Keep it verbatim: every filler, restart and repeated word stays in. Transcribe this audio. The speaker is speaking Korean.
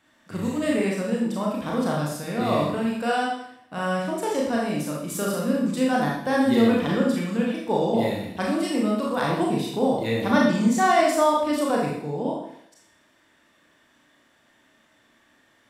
그 예. 부분에 대해서는 정확히 바로 잡았어요. 예. 그러니까 아, 형사재판에 있어, 있어서는 무죄가 낮다는 예. 점을 반론 질문을 했고 예. 박용진 의원도 그거 알고 계시고 예. 다만 민사에서 패소가 됐고